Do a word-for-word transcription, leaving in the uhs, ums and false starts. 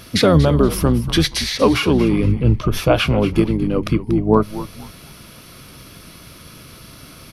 I remember from just socially and, and professionally getting to know people who work